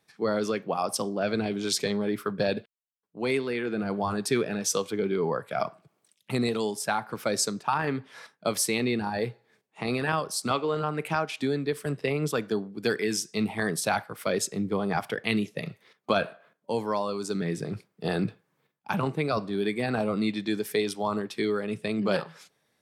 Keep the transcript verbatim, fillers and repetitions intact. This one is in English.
where I was like, wow, it's eleven. I was just getting ready for bed way later than I wanted to, and I still have to go do a workout. And it'll sacrifice some time of Sandy and I hanging out, snuggling on the couch, doing different things. Like there, there is inherent sacrifice in going after anything. But overall, it was amazing. And I don't think I'll do it again. I don't need to do the phase one or two or anything, but no.